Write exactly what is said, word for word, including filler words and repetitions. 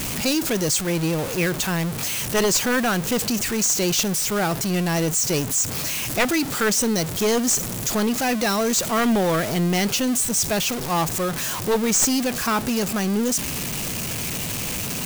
pay for this radio airtime that is heard on fifty-three stations throughout the United States. Every person that gives twenty-five dollars or more and mentions the special offer will receive a copy of my newest